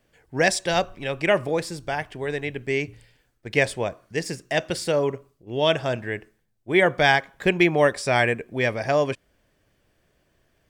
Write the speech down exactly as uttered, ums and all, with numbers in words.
rest up, you know, get our voices back to where they need to be. But guess what? This is episode one hundred. We are back. Couldn't be more excited. We have a hell of a